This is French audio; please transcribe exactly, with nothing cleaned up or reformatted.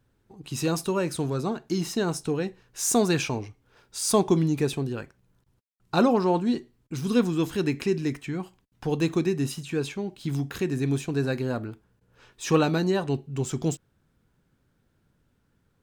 qui s'est instauré avec son voisin, et il s'est instauré sans échange, sans communication directe. Alors aujourd'hui, je voudrais vous offrir des clés de lecture pour décoder des situations qui vous créent des émotions désagréables, sur la manière dont, dont se construit